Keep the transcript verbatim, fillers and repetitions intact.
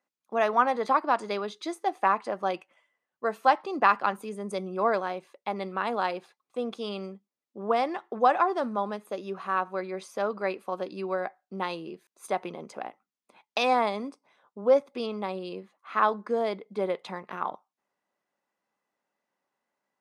what I wanted to talk about today was just the fact of like reflecting back on seasons in your life and in my life, thinking, when, what are the moments that you have where you're so grateful that you were naive stepping into it? And with being naive, how good did it turn out?